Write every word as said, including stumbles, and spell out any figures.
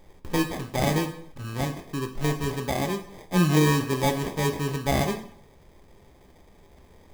takes about it and writes to the papers about it and worries the legislators about it.